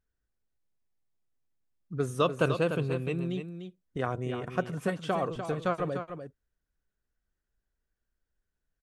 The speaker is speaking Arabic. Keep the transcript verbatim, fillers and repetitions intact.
بالظبط، انا شايف ان النني يعني حتى تسريحه شعره تسريحه شعره بقت